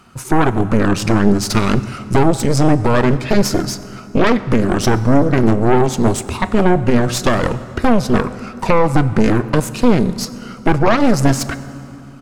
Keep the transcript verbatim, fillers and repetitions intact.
affordable beers during this time, those easily bought in cases. Light beers are brewed in the world's most popular beer style, Pilsner, called the beer of kings. But why is this